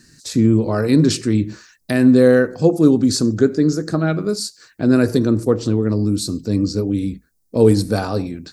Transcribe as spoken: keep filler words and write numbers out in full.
to our industry. And there hopefully will be some good things that come out of this. And then I think, unfortunately, we're going to lose some things that we always valued.